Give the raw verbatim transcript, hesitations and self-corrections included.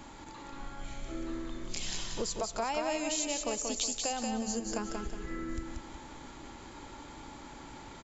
Успокаивающая классическая музыка.